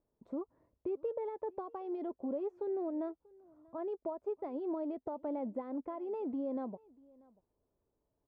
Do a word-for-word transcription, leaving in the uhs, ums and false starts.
छु त्यति बेला त तपाईँ मेरो कुरै सुन्नुहुन्न अनि पछि चाहिँ मैले तपाईलाई जानकारी नै दिएन।